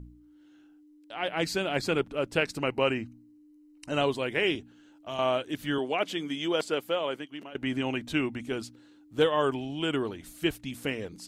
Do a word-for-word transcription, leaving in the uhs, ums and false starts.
I, I sent I sent a, a text to my buddy, and I was like, hey, uh, if you're watching the U S F L, I think we might be the only two because there are literally fifty fans